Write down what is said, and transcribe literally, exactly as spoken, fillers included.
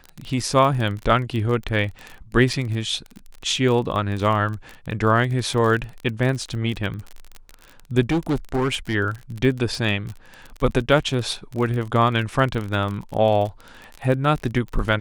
he saw him, Don Quixote, bracing his shield on his arm, and drawing his sword, advanced to meet him. The Duke with boar spear did the same, but the Duchess would have gone in front of them all, had not the Duke prevented